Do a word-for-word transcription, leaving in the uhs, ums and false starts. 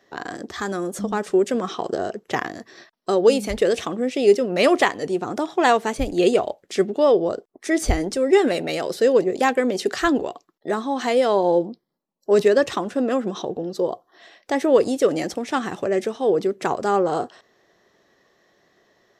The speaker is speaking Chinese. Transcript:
他能策划出这么好的展。呃，我以前觉得长春是一个就没有展的地方，到后来我发现也有，只不过我之前就认为没有，所以我就压根儿没去看过。然后还有，我觉得长春没有什么好工作，但是我一九年从上海回来之后，我就找到了